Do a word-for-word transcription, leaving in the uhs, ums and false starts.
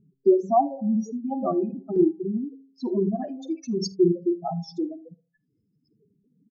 Deshalb müssen wir neue Überlegungen zu unserer Entwicklungspolitik anstellen.